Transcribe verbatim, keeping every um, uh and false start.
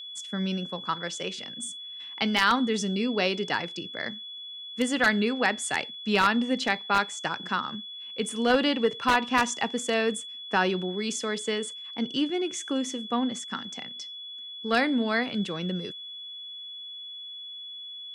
for meaningful conversations. And now there's a new way to dive deeper. Visit our new website, beyond the checkbox dot com. It's loaded with podcast episodes, valuable resources, and even exclusive bonus content. Learn more and join the movement.